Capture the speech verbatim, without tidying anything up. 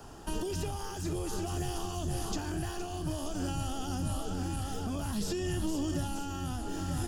از گوشواره ها کردن و بردن وحشی بودن